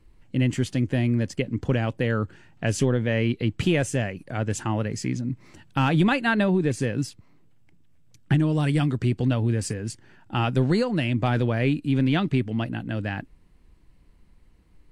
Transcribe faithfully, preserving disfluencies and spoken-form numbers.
an interesting thing that's getting put out there as sort of a, a P S A uh, this holiday season. Uh, you might not know who this is. I know a lot of younger people know who this is. Uh, the real name, by the way, even the young people might not know that.